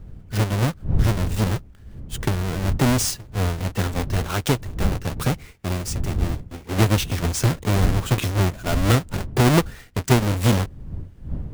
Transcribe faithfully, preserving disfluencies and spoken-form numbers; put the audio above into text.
jeu de mots, jeu de vilain, puisque le tennis euh, était inventé, la raquette était inventée après, et c'était les, les riches qui jouaient ça, et euh, pour ceux qui jouaient à la main, à la paume, étaient les vilains.